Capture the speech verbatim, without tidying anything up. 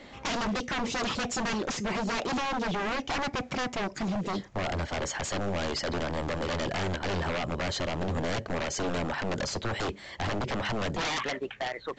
أهلا بكم في رحلتنا الأسبوعية إلى نيويورك. أنا بترا طوق الهندي وأنا فارس حسن، ويسعدنا أن ينضم إلينا الآن على الهواء مباشرة من هناك مراسلنا محمد السطوحي. أهلا بك محمد. أهلا بك فارس.